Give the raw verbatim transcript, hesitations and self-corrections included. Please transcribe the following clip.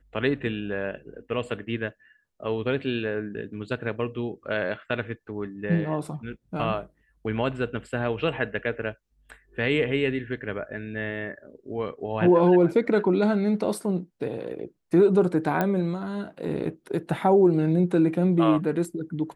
طريقة ال- الدراسة جديدة، أو طريقة ال- المذاكرة برضو آه، اختلفت، وال اه صح فعلا. اه والمواد ذات نفسها وشرح الدكاترة. فهي هي دي الفكرة بقى، إن و- هو وهتبقى. هو الفكرة كلها ان انت اصلا ت- تقدر تتعامل مع آه، التحول من ان انت اللي كان اه بيدرس لك